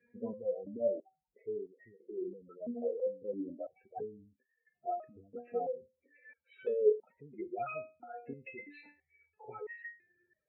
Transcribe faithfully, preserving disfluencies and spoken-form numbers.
Don't know on no who who remember that and then back to home uh, to the time. So I think you're right. I think it's quite